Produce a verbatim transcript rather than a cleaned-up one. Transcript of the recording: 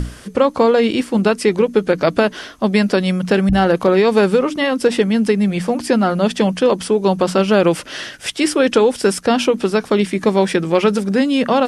ProKolej i fundacje Grupy P K P objęto nim terminale kolejowe wyróżniające się między innymi funkcjonalnością czy obsługą pasażerów. W ścisłej czołówce z Kaszub zakwalifikował się dworzec w Gdyni oraz